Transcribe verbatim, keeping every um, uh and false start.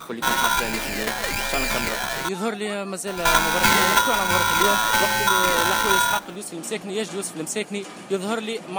اللي كان حاط مثلي ان شاء الله نكملوا. يظهر لي مازال مباراه نحكوا على مباراه اليوم وقت اللي الاخوي اسحاق اليوسفي المساكني يجي يوسف المساكني يظهر لي